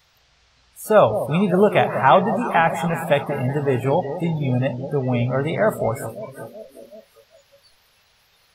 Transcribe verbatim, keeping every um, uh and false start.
So, we need to look at how did the action affect the individual, the unit, the wing, or the Air Force.